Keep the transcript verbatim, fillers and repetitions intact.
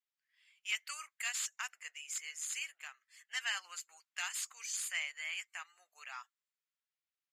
Ja tur kas atgadīsies zirgam, nevēlos būt tas, kurš sēdēja tam mugurā.